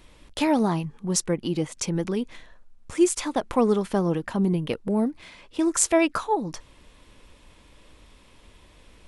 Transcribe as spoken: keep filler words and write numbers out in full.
"Caroline," whispered Edith timidly, "please tell that poor little fellow to come in and get warm. He looks very cold."